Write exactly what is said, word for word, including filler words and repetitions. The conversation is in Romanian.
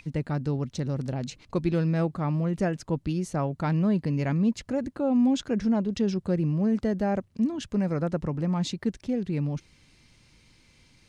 multe cadouri celor dragi. Copilul meu, ca mulți alți copii sau ca noi când eram mici, cred că Moș Crăciun aduce jucării multe, dar nu își pune vreodată problema și cât cheltuie Moș